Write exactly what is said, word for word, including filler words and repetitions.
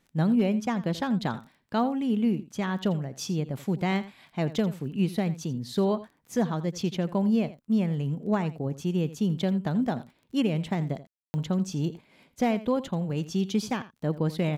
能源价格上涨、高利率加重了企业的负担，还有政府预算紧缩，自豪的汽车工业面临外国激烈竞争等等一连串的冲击。在多重危机之下，德国虽然